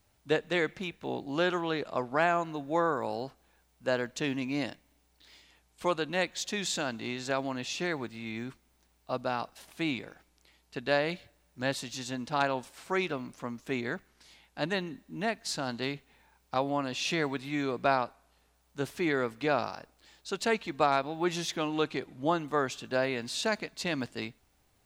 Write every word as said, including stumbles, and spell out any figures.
that there are people literally around the world that are tuning in. For the next two Sundays, I want to share with you about fear. Today, message is entitled Freedom from Fear. And then next Sunday, I want to share with you about the fear of God. So take your Bible. We're just going to look at one verse today in Second Timothy